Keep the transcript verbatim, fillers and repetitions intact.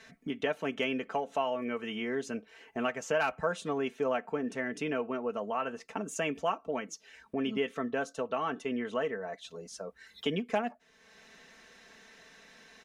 you definitely gained a cult following over the years. And, and like I said, I personally feel like Quentin Tarantino went with a lot of this kind of the same plot points when he mm-hmm. did From Dusk Till Dawn ten years later, actually. So can you kind of